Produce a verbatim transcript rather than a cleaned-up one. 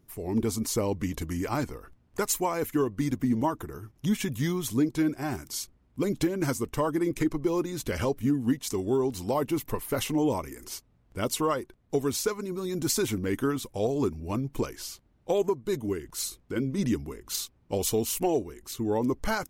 Forum doesn't sell B two B either. That's why if you're a B two B marketer, you should use LinkedIn ads. LinkedIn has the targeting capabilities to help you reach the world's largest professional audience. That's right. Over seventy million decision makers all in one place. All the big wigs, then medium wigs. Also small wigs who are on the path